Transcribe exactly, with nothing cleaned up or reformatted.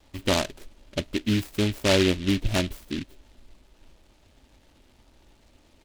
site at the eastern side of Needham Street.